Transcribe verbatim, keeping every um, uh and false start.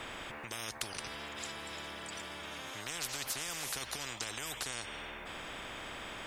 Баатур. Между тем, как он далеко